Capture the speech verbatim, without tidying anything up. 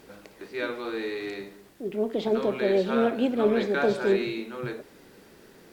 Decía algo de... Roque Santo, que es libre no es de todo.